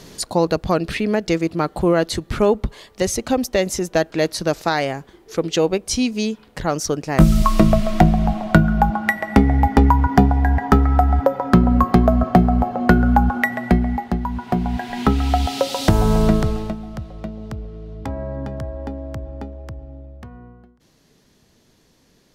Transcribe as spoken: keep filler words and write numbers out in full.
It's called upon Premier David Makhura to probe the circumstances that led to the fire. From Joburg T V, Crown Sondlane.